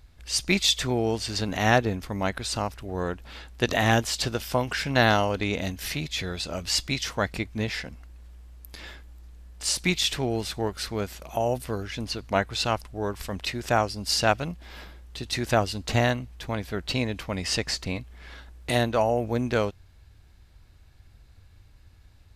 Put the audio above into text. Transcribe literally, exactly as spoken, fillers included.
Speech Tools is an add-in for Microsoft Word that adds to the functionality and features of speech recognition. Speech Tools works with all versions of Microsoft Word from two thousand seven to two thousand ten, twenty thirteen, and twenty sixteen, and all Windows